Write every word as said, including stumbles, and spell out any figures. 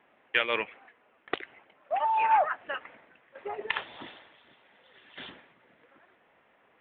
يلا روح.